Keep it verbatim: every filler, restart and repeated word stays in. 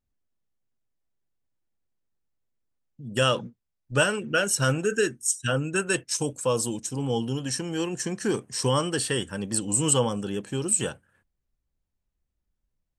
Ya ben ben sende de sende de çok fazla uçurum olduğunu düşünmüyorum. Çünkü şu anda şey hani biz uzun zamandır yapıyoruz ya.